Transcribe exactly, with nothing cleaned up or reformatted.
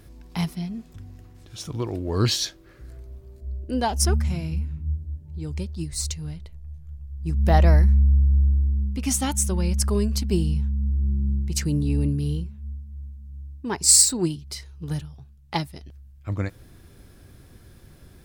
Evan? Just a little worse. That's okay. You'll get used to it. You better. Because that's the way it's going to be. Between you and me. My sweet little Evan. I'm gonna...